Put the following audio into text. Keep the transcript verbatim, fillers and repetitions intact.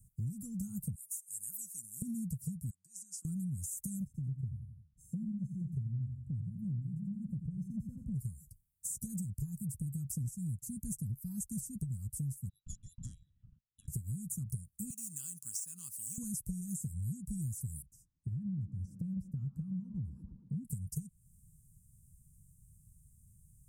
legal documents, and everything you need to keep your business running with Stamps dot com. Seamlessly connected to whatever major marketplace and shopping cart. Schedule package pickups and see your cheapest and fastest shipping options for the rates up to eighty-nine percent off U S P S and U P S rates. And with the Stamps dot com mobile app, you can take